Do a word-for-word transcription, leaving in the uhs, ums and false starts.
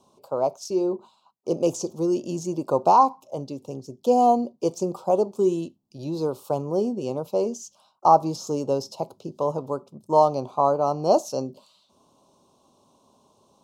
corrects you. It makes it really easy to go back and do things again. It's incredibly user-friendly, the interface. Obviously, those tech people have worked long and hard on this, and